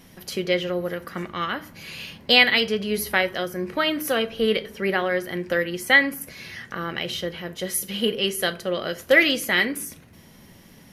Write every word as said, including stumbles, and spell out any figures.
two digital would have come off. And I did use five thousand points, so I paid three dollars and thirty cents. Um, I should have just paid a subtotal of thirty cents.